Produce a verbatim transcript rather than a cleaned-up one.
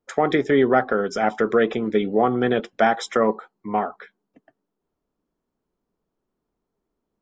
twenty-three records after breaking the one-minute backstroke mark.